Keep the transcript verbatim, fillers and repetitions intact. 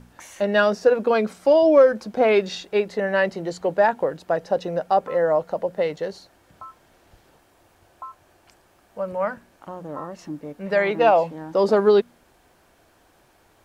And now instead of going forward to page eighteen or nineteen, just go backwards by touching the up arrow a couple pages. One more. Oh, there are some big patterns. There you go. Yeah. Those are really